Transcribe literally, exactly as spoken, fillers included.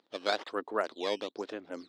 A vast regret welled up within him.